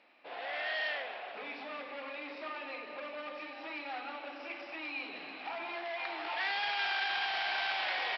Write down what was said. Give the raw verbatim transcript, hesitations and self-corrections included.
Please welcome a new signing from Argentina, number sixteen, Javier.